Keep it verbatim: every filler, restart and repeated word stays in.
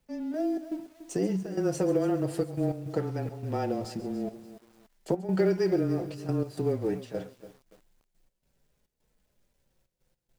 Sí, sí, o sea, por lo menos no fue como un carrete muy malo, así como. Fue un buen carrete, pero no, quizás no lo supe aprovechar.